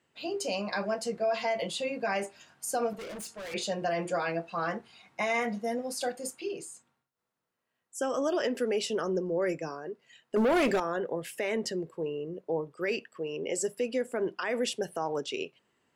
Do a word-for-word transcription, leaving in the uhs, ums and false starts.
painting, I want to go ahead and show you guys some of the inspiration that I'm drawing upon, and then we'll start this piece. So a little information on the Morrigan. The Morrigan, or Phantom Queen, or Great Queen, is a figure from Irish mythology.